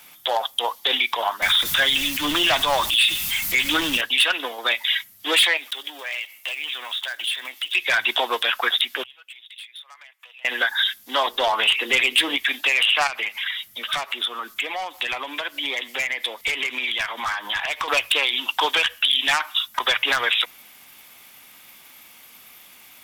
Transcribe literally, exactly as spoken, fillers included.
porto dell'e-commerce. Tra il duemiladodici e il duemiladiciannove duecentodue ettari sono stati cementificati proprio per questi poli logistici solamente nel nord-ovest. Le regioni più interessate infatti sono il Piemonte, la Lombardia, il Veneto e l'Emilia Romagna. Ecco perché in copertina, copertina verso